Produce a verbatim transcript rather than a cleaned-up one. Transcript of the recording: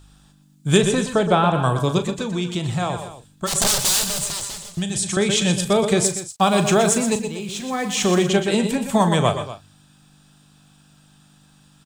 This is Fred Bodimer with a look at the week in health. President's administration is focused on addressing the nationwide shortage of infant formula.